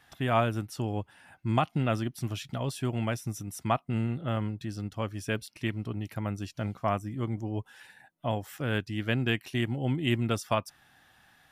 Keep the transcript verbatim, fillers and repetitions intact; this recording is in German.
Material sind so Matten, also gibt es in verschiedenen Ausführungen, meistens sind es Matten, ähm, die sind häufig selbstklebend und die kann man sich dann quasi irgendwo auf äh, die Wände kleben, um eben das Fahrzeug